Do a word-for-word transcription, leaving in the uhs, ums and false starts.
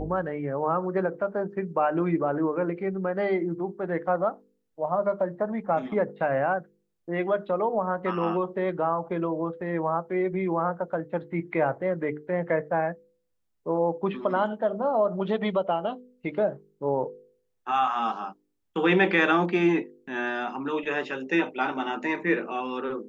घूमा नहीं है वहाँ, मुझे लगता था सिर्फ बालू ही बालू होगा, लेकिन मैंने यूट्यूब पे देखा था वहाँ का कल्चर भी काफी हम्म, अच्छा है यार। तो एक बार चलो वहाँ के हाँ लोगों से, गांव के लोगों से, वहाँ पे भी वहाँ का कल्चर सीख के आते हैं, देखते हैं कैसा है। तो कुछ हम्म, प्लान करना और मुझे भी बताना, ठीक है तो। हाँ हाँ हाँ। तो वही मैं कह रहा हूँ कि अ, हम लोग जो है चलते हैं, प्लान बनाते हैं फिर, और